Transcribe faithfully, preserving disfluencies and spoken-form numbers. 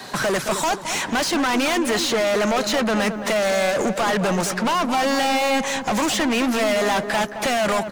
לפחות. מה שמעניין זה שלמרות שבאמת הוא פעל במוסקבה, אבל עברו שנים ולהקת רוק